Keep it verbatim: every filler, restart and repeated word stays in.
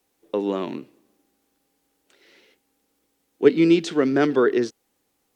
alone. What you need to remember is